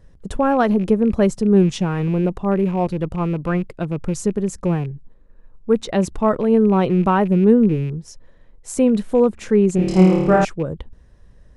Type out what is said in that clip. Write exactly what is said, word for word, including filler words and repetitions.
The twilight had given place to moonshine when the party halted upon the brink of a precipitous glen, which, as partly enlightened by the moonbeams, seemed full of trees and tangled brushwood.